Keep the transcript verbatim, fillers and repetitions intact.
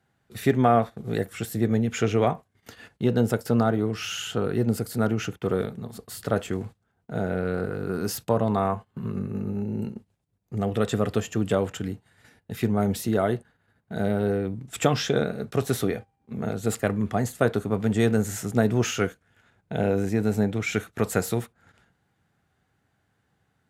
Firma, jak wszyscy wiemy, nie przeżyła. Jeden z akcjonariusz, jeden z akcjonariuszy, który no, stracił e, sporo na, na utracie wartości udziałów, czyli firma M C I, e, wciąż się procesuje ze Skarbem Państwa i to chyba będzie jeden z, z najdłuższych, e, jeden z najdłuższych procesów.